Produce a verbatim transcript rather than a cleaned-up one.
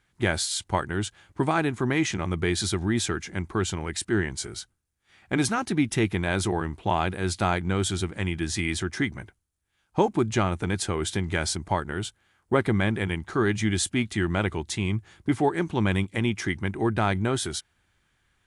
Guests, partners, provide information on the basis of research and personal experiences, and is not to be taken as or implied as diagnosis of any disease or treatment. Hope with Jonathan, its host and guests and partners, recommend and encourage you to speak to your medical team before implementing any treatment or diagnosis.